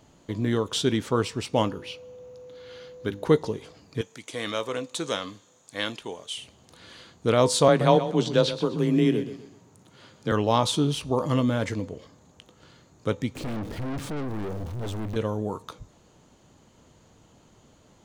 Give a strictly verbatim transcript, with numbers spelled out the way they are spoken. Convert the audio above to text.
New York City first responders. But quickly, it became evident to them and to us that outside help was desperately needed. Their losses were unimaginable, but became painfully real as we did our work.